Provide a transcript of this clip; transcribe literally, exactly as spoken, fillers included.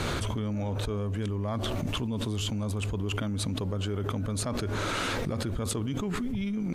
Pracują od wielu lat. Trudno to zresztą nazwać podwyżkami, są to bardziej rekompensaty dla tych pracowników i